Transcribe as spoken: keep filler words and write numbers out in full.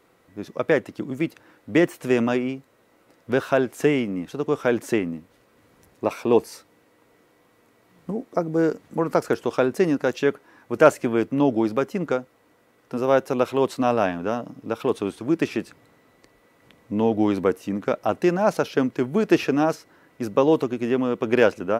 То есть, опять-таки, увидеть бедствия мои, вехальцейни. Что такое хальцейни? Лахлоц. Ну, как бы, можно так сказать, что хальцейни, когда человек вытаскивает ногу из ботинка, это называется лахлоц налаем, да? Лахлоц, то есть вытащить ногу из ботинка, а ты нас, Ашем, ты вытащи нас из болота, где мы погрязли, да?